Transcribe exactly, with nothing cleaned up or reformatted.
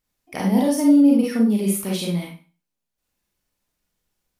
A narozeniny bychom měli stažené.